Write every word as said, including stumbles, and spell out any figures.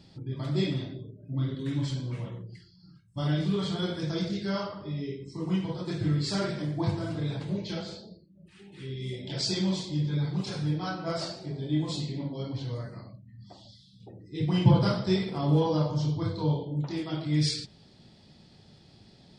de pandemia, como el que tuvimos en Uruguay. Para el Instituto Nacional de Estadística eh, fue muy importante priorizar esta encuesta entre las muchas eh, que hacemos y entre las muchas demandas que tenemos y que no podemos llevar a cabo. Es muy importante, aborda por supuesto un tema que es